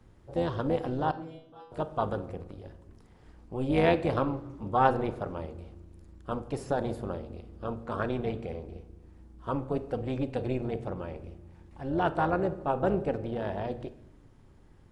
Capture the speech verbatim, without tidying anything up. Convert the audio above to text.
हमें अल्लाह का पाबंद कर दिया। वो ये है कि हम बात नहीं फरमाएंगे, हम किस्सा नहीं सुनाएंगे, हम कहानी नहीं कहेंगे, हम कोई तबलीगी तकरीर नहीं फरमाएंगे। अल्लाह ताला ने पाबंद कर दिया है कि